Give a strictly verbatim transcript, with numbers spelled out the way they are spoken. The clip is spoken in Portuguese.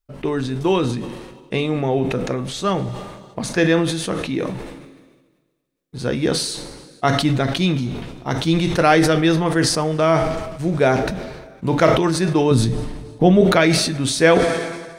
quatorze, doze, em uma outra tradução, nós teremos isso aqui, ó. Isaías, aqui da King, a King traz a mesma versão da Vulgata, no quatorze, doze. Como caíste do céu,